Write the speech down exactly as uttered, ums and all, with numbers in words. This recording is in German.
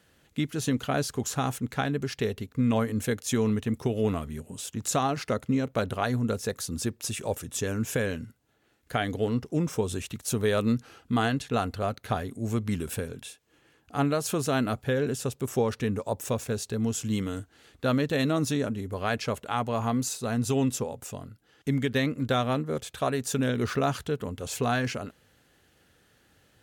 gibt es im Kreis Cuxhaven keine bestätigten Neuinfektionen mit dem Coronavirus. Die Zahl stagniert bei dreihundertsechsundsiebzig offiziellen Fällen. Kein Grund, unvorsichtig zu werden, meint Landrat Kai-Uwe Bielefeld. Anlass für seinen Appell ist das bevorstehende Opferfest der Muslime. Damit erinnern sie an die Bereitschaft Abrahams, seinen Sohn zu opfern. Im Gedenken daran wird traditionell geschlachtet und das Fleisch an